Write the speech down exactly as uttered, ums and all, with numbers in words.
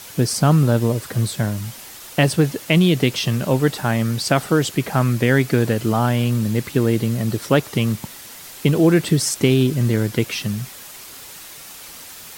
with some level of concern. As with any addiction, over time, sufferers become very good at lying, manipulating, and deflecting in order to stay in their addiction.